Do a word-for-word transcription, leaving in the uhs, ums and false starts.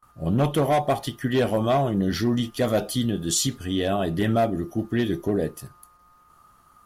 On notera particulièrement une jolie cavatine de Cyprien et d'aimables couplets de Colette.